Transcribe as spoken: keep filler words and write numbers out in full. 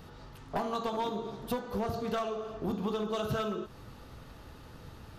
অন্যতম চক্ষু হসপিটাল উদ্বোধন করেছেন